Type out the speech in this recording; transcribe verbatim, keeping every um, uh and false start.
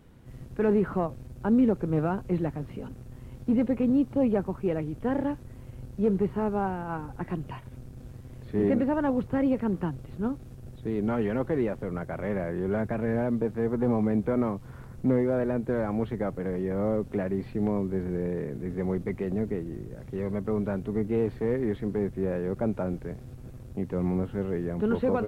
Pero dijo, a mí lo que me va es la canción. Y de pequeñito ya cogía la guitarra y empezaba a, a cantar. Sí. Y te empezaban a gustar ya cantantes, ¿no? Sí, no, yo no quería hacer una carrera. Yo la carrera empecé, de momento no, no iba adelante de la música, pero yo clarísimo desde, desde muy pequeño que aquellos me preguntan, ¿tú qué quieres ser? Y yo siempre decía, yo cantante. Y todo el mundo se reía un poco. No sé cuántos